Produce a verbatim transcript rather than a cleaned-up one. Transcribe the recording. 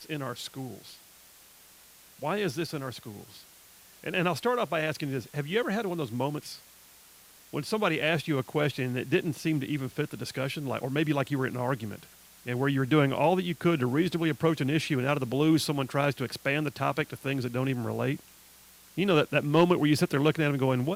in our schools? Why is this in our schools? And, and I'll start off by asking you this. Have you ever had one of those moments when somebody asked you a question that didn't seem to even fit the discussion, like, or maybe like you were in an argument, and where you were doing all that you could to reasonably approach an issue, and out of the blue, someone tries to expand the topic to things that don't even relate? You know, that, that moment where you sit there looking at them going, what